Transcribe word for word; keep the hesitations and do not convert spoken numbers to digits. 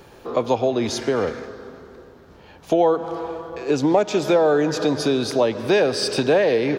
of the Holy Spirit. For as much as there are instances like this today,